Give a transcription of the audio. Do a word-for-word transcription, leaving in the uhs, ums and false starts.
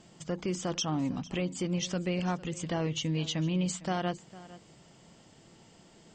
stati sa članovima predsjedništva B iH, predsjedavajućim vijeća ministara,